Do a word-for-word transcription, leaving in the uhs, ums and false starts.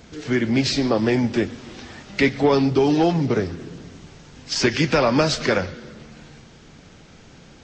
firmísimamente que cuando un hombre se quita la máscara,